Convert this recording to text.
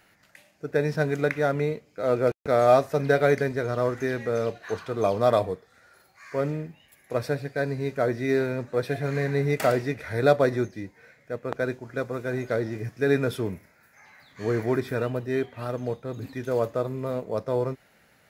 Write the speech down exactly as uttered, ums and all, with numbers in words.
तर त्यांनी सांगितलं की आम्ही आज संध्याकाळी त्यांच्या घरावरती पोस्टर लावणार आहोत, पण प्रशासकांनी ही काळजी प्रशासनाने ही काळजी घ्यायला पाहिजे होती. त्या प्रकारे कुठल्या प्रकारे ही काळजी घेतलेली नसून वैभववाडी शहरामध्ये फार मोठं भीतीचं वातावरण वातावरण